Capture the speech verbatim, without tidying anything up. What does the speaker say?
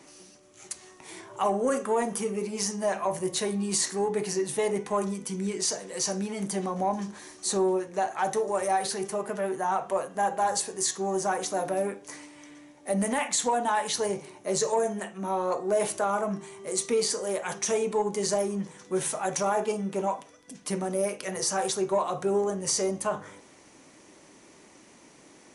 I won't go into the reason of the Chinese scroll because it's very poignant to me. It's, it's a meaning to my mum, so that I don't want to actually talk about that, but that, that's what the scroll is actually about. And the next one actually is on my left arm. It's basically a tribal design with a dragon going up to my neck, and it's actually got a bull in the centre.